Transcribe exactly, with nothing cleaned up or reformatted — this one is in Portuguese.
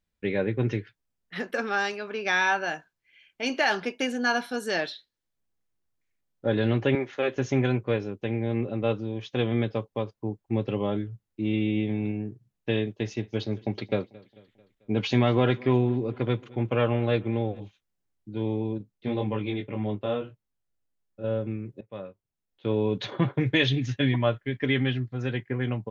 Obrigado e contigo. Também, obrigada. Então, o que é que tens andado a fazer? Olha, não tenho feito assim grande coisa. Tenho an- andado extremamente ocupado com, com o meu trabalho e hum, tem, tem sido bastante complicado. Ainda por cima, agora que eu acabei por comprar um Lego novo do, de um Lamborghini para montar, hum, epá, estou estou mesmo desanimado, porque eu queria mesmo fazer aquilo e não